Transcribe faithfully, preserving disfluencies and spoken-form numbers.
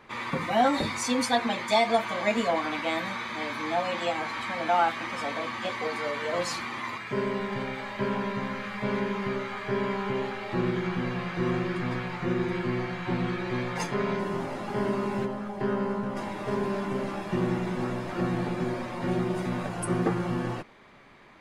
Well, it seems like my dad left the radio on again. I have no idea how to turn it off because I don't get those radios.